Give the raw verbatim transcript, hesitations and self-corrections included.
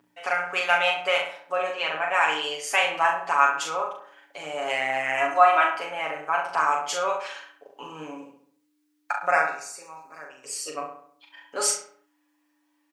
tranquillamente, voglio dire, magari sei in vantaggio, eh, vuoi mantenere il vantaggio, mm, bravissimo, bravissimo. Lo s-